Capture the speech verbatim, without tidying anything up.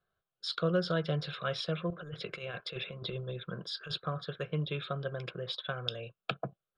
Scholars identify several politically active Hindu movements as part of the Hindu fundamentalist family.